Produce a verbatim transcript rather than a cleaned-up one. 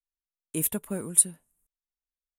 Efterprøvelse.